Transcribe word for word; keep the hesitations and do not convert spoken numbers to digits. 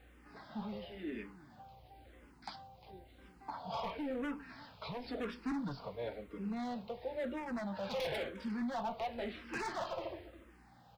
い。これは観測してるんですかね、本当に。ね、どこがどうなのかちょっと自分には分かんないです。